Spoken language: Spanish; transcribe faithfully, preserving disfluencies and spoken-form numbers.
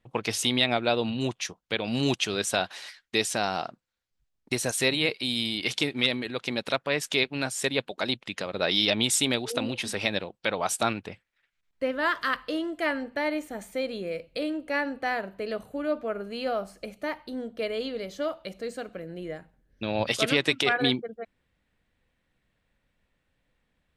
porque sí me han hablado mucho, pero mucho de esa, de esa, de esa serie y es que me- me- lo que me atrapa es que es una serie apocalíptica, ¿verdad? Y a mí sí me gusta mucho ese género, pero bastante. Te va a encantar esa serie, encantar, te lo juro por Dios, está increíble, yo estoy sorprendida. No, es que Conozco fíjate un que par de mi, gente.